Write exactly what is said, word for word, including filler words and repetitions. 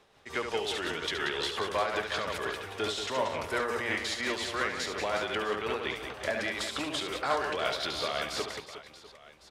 Upholstery materials provide the comfort. The strong therapeutic steel springs supply the durability, and the exclusive hourglass design supplies